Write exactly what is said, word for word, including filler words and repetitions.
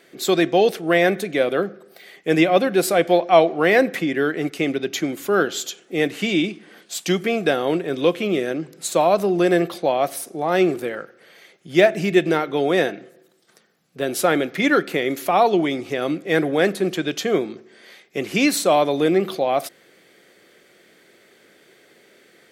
So they both ran together, and the other disciple outran Peter and came to the tomb first. And he, stooping down and looking in, saw the linen cloths lying there. Yet he did not go in. Then Simon Peter came, following him, and went into the tomb. And he saw the linen cloths